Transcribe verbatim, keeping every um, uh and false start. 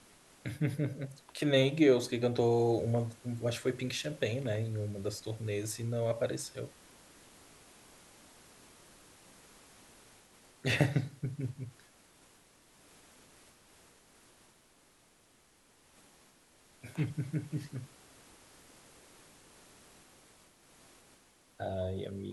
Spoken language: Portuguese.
Que nem Girls, que cantou uma, acho que foi Pink Champagne, né, em uma das turnês e não apareceu. Ai, amiga.